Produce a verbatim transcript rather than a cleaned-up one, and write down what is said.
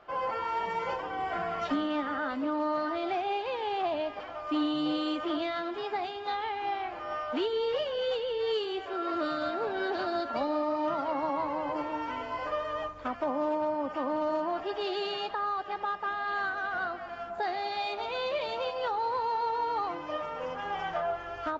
家园里吉祥的人儿李子同，他不足的到天把当真用，他